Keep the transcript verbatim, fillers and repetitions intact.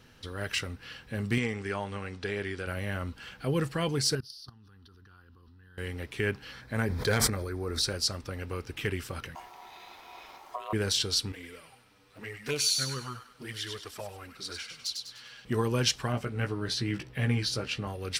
resurrection, and being the all-knowing deity that I am, I would have probably said something to the guy about marrying a kid, and I definitely would have said something about the kitty fucking. That's just me, though. I mean, this, however, leaves you with the following positions. Your alleged prophet never received any such knowledge